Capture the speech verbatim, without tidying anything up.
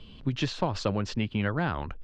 We just saw someone sneaking around.